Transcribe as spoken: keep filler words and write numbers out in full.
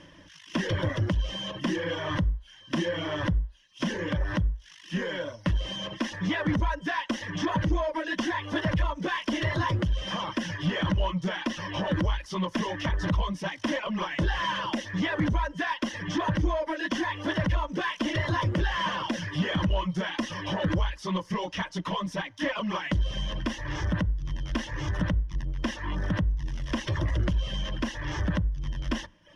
Yeah, yeah, yeah, yeah. Yeah, we run that. Drop raw on the track for the comeback. Get it like, huh, yeah, I'm on that. Hot wax on the floor, catch a contact. Get them like, loud. Yeah, we run that. Drop raw on the track for the comeback. Get it like, loud. Yeah, I'm on that. Hot wax on the floor, catch a contact. Get them like.